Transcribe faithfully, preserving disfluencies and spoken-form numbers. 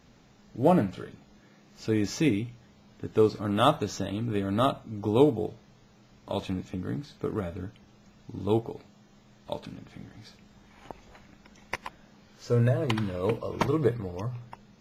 one and three. So you see that those are not the same. They are not global alternate fingerings, but rather local alternate fingerings. So now you know a little bit more